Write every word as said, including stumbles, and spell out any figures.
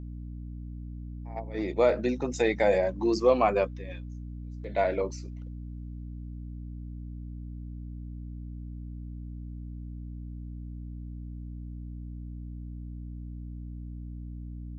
हाँ भाई, वह बिल्कुल सही कहा यार, गूजबम आ जाते हैं उसके डायलॉग सुन के।